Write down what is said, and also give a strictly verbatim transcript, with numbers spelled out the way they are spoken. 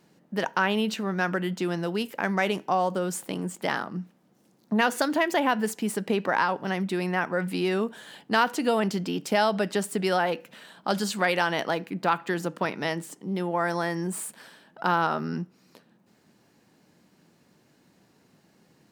that I need to remember to do in the week, I'm writing all those things down. Now, sometimes I have this piece of paper out when I'm doing that review, not to go into detail, but just to be like, I'll just write on it like doctor's appointments, New Orleans, um,